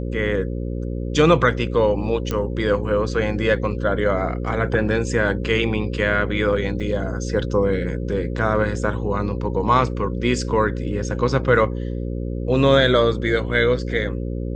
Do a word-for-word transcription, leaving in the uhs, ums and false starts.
que yo no practico mucho videojuegos hoy en día, contrario a, a la tendencia gaming que ha habido hoy en día, cierto, de, de cada vez estar jugando un poco más por Discord y esa cosa, pero uno de los videojuegos que